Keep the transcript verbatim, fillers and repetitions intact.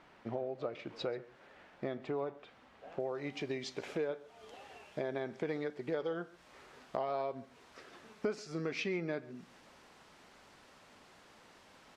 holes, I should say, into it for each of these to fit, and then fitting it together. Um, this is a machine that